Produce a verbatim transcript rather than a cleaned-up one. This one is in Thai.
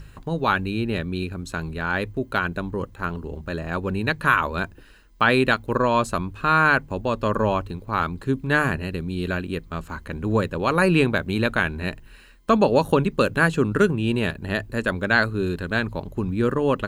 เมื่อวานนี้เนี่ยมีคำสั่งย้ายผู้การตำรวจทางหลวงไปแล้ววันนี้นักข่าวอะไปดักรอสัมภาษณ์ผบตรถึงความคืบหน้านะเดี๋ยวมีรายละเอียดมาฝากกันด้วยแต่ว่าไล่เรียงแบบนี้แล้วกันฮะต้องบอกว่าคนที่เปิดหน้าชนเรื่องนี้เนี่ยนะฮะถ้าจำกันได้ก็คือทางด้านของคุณวิโรจน์